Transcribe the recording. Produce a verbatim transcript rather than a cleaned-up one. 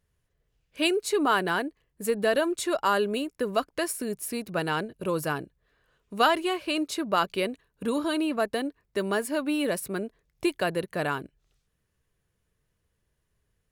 ہیٚنٛدۍ چھِ مانان زِ دھرم چھُ عالمی تہٕ وقتس سۭتۍ سۭتۍ بنان روزان، واریاہ ہیٚنٛدۍ چھِ باقین روحٲنی وتن تہٕ مذہبی رسمن تہِ قدر کران۔